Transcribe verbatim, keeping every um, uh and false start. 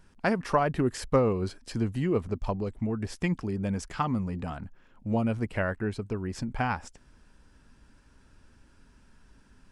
I have tried to expose to the view of the public more distinctly than is commonly done, one of the characters of the recent past.